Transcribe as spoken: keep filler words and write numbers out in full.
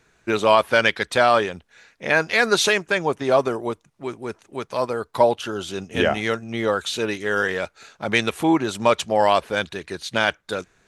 is authentic Italian. And and the same thing with the other with with with, with other cultures in in yeah. New York, New York City area. I mean, the food is much more authentic. It's not uh,